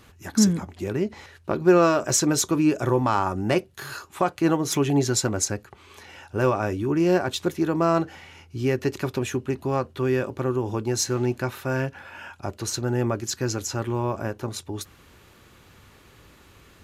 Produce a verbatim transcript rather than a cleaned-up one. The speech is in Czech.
jak se hmm. tam děli. Pak byl es em eskový románek, fakt jenom složený z es em esek. Leo a Julie. A čtvrtý román je teďka v tom šuplíku a to je opravdu hodně silný kafe a to se jmenuje Magické zrcadlo a je tam spousta